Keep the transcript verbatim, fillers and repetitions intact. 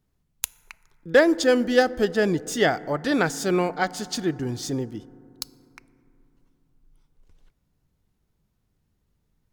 Denkyem bi apagya ne ti a ɔde n'ase no akyekyere donsini bi.